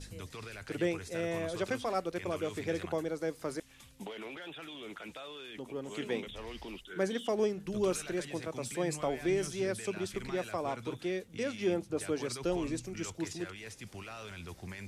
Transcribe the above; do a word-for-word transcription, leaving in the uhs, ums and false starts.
Doutor de la Calle, bem, por estar é, já foi falado até pela Abel Ferreira que o Palmeiras deve fazer bueno, um grande saludo, encantado de no ano que vem. Mas ele falou em duas, três contratações, talvez, e é sobre isso que eu queria falar, porque desde antes da sua gestão existe um discurso muito